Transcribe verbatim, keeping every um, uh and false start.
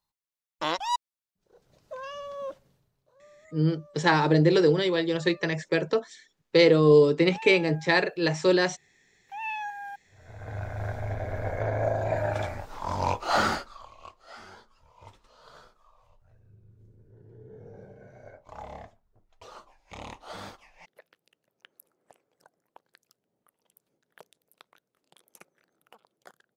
Mm, o sea, aprenderlo de uno, igual yo no soy tan experto, pero tienes que enganchar las olas.